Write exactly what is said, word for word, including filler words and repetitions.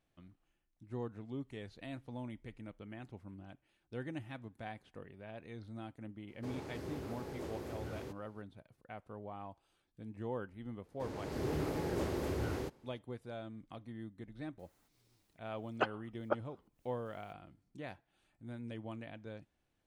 um, George Lucas and Filoni picking up the mantle from that, they're going to have a backstory. That is not going to be... I mean, I think more people held that in reverence after a while than George, even before. Like, like with... Um, I'll give you a good example. Uh, when they were redoing New Hope. Or, uh, yeah. And then they wanted to add the